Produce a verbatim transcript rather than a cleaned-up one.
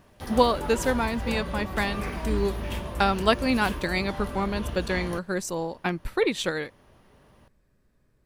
Well, this reminds me of my friend who, um, luckily not during a performance, but during rehearsal, I'm pretty sure